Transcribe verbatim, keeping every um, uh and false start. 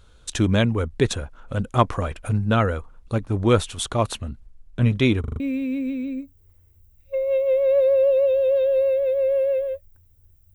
The two men were bitter and upright and narrow, like the worst of Scotsmen, and indeed a